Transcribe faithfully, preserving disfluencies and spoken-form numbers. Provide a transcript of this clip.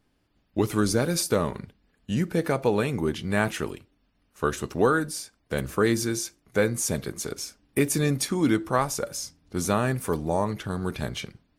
With Rosetta Stone, you pick up a language naturally, first with words, then phrases, then sentences. It's an intuitive process designed for long-term retention.